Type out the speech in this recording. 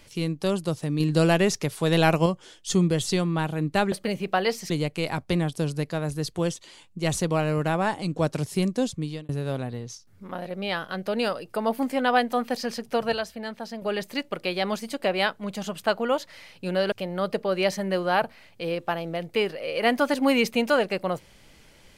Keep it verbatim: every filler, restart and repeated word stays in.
ciento doce mil dólares, que fue de largo su inversión más rentable. Los principales, ya que apenas dos décadas después ya se valoraba en cuatrocientos millones de dólares. Madre mía. Antonio, ¿y cómo funcionaba entonces el sector de las finanzas en Wall Street? Porque ya hemos dicho que había muchos obstáculos y uno de los que no te podías endeudar eh, para invertir. ¿Era entonces muy distinto del que conocemos?